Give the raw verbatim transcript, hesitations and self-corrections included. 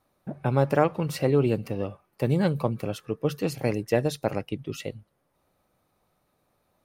Emetrà el consell orientador, tenint en compte les propostes realitzades per l'equip docent.